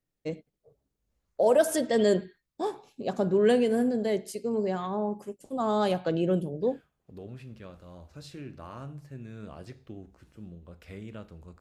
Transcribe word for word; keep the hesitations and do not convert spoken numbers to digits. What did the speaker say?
어렸을 때는 어? 약간 놀라기는 했는데 지금은 그냥 아, 그렇구나. 약간 이런 정도? 너무 신기하다. 사실 나한테는 아직도 그 좀 뭔가 게이라던가